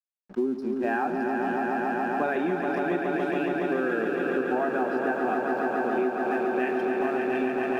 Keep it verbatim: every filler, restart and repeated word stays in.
glutes and calves, but I use my machine for the barbell step up.